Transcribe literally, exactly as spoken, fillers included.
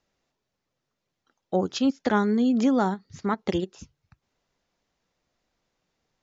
очень странные дела смотреть